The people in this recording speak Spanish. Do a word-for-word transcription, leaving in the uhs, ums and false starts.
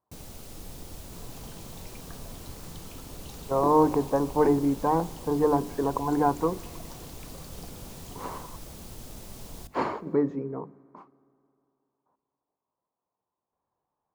No, ¿qué tal, pobrecita? Se la, se la come el gato. Vecino.